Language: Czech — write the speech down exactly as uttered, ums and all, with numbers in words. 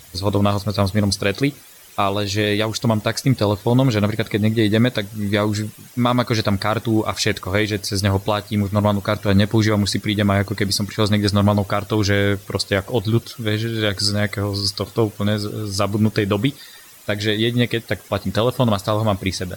zhodou náhod sme tam s Mírom stretli, ale že ja už to mám tak s tým telefónom, že napríklad keď niekde ideme, tak ja už mám akože tam kartu a všetko, hej, že cez neho platím už normálnu kartu a nepoužívam, už si prídem aj ako keby som prišiel z niekde s normálnou kartou, že proste jak odľud, vieš, že jak z nejakého z tohto úplne zabudnutej doby. Takže jedine keď tak platím telefónom a stále ho mám pri sebe.